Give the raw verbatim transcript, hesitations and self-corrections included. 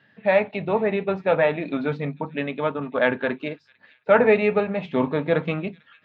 है कि दो वेरिएबल्स का वैल्यू यूज़र्स इनपुट लेने के बाद उनको ऐड करके थर्ड वेरिएबल में स्टोर करके रखेंगे।